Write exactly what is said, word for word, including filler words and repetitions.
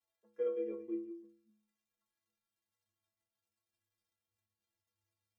Creo que yo fui yo.